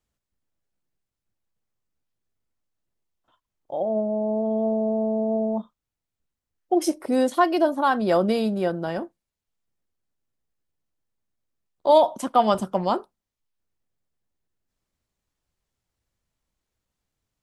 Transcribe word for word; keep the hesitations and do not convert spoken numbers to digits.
어, 혹시 그 사귀던 사람이 연예인이었나요? 어, 잠깐만, 잠깐만.